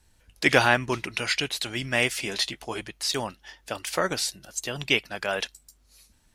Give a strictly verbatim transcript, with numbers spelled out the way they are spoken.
Der Geheimbund unterstützte wie Mayfield die Prohibition, während Ferguson als deren Gegner galt.